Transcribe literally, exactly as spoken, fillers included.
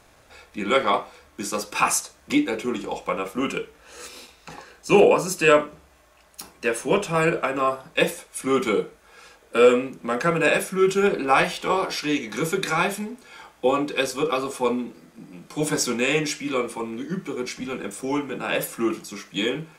die Löcher, bis das passt. Geht natürlich auch bei einer Flöte. So, was ist der, der Vorteil einer F-Flöte? Ähm, man kann mit der F-Flöte leichter schräge Griffe greifen und es wird also von professionellen Spielern, von geübteren Spielern empfohlen, mit einer F-Flöte zu spielen.